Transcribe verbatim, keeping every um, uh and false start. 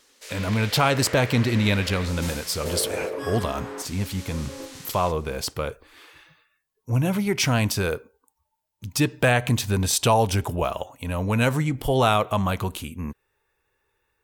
And I'm going to tie this back into Indiana Jones in a minute, so just hold on. See if you can follow this. But whenever you're trying to dip back into the nostalgic well, you know, whenever you pull out a Michael Keaton,